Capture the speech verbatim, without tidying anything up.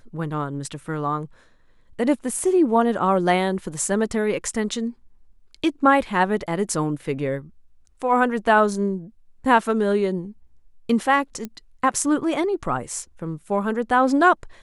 went on Mister Furlong, that if the city wanted our land for the cemetery extension, it might have it at its own figure. Four hundred thousand, half a million. In fact, at absolutely any price, from four hundred thousand up,